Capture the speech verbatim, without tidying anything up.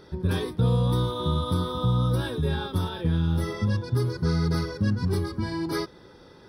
trae todo el de amareado.